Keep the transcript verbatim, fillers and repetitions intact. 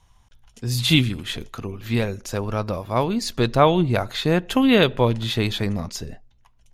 Zdziwił się król, wielce uradował i spytał, jak się czuje po dzisiejszej nocy.